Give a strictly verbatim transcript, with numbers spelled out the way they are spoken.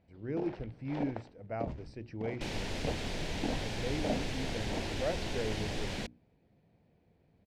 is really confused about the situation, maybe even frustrated with